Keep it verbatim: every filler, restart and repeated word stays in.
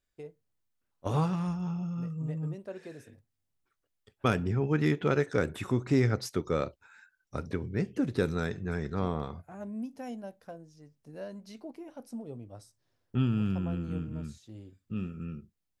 系、あメ、メ、メンタル系ですね。まあ、日本語で言うとあれか、自己啓発とか、あ、でもメンタルじゃない、ないな。あ、みたいな感じで、な自己啓発も読みます。うん、うもうたまに読みますん、し、うん、うん。